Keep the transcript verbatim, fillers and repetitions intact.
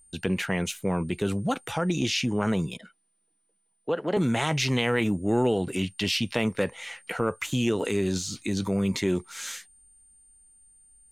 has been transformed, because what party is she running in? What what imaginary world is, does she think that her appeal is is going to